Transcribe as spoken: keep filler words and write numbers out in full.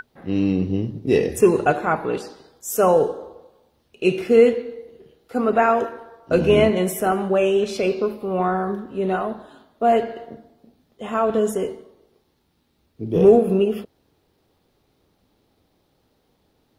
mm-hmm. yeah. to accomplish. So it could come about again mm-hmm. in some way, shape, or form, you know, but how does it yeah. move me?